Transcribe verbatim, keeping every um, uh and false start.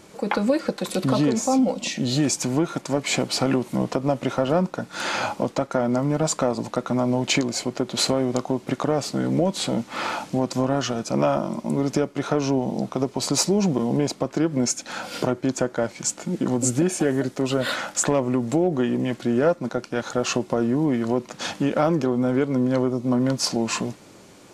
Какой-то выход, то есть вот как есть, им помочь? Есть выход вообще абсолютно. Вот одна прихожанка, вот такая, она мне рассказывала, как она научилась вот эту свою такую прекрасную эмоцию вот выражать. Она говорит, я прихожу, когда после службы, у меня есть потребность пропеть акафист. И вот здесь я, говорит, уже славлю Бога, и мне приятно, как я хорошо пою, и вот и ангелы, наверное, меня в этот момент слушают.